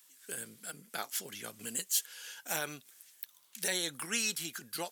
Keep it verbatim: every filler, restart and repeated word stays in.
um, about forty odd minutes. Um, they agreed he could drop